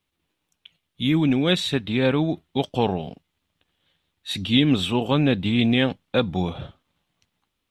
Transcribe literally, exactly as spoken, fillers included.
Yiwen n wass ad d-yarew uqerru, seg yimeẓẓuɣen ad d-yini abbuh.